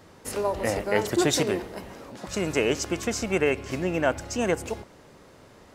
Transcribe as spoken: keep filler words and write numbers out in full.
네, 에이치피 칠십일. 혹시 이제 에이치피 칠십일의 기능이나 특징에 대해서 조금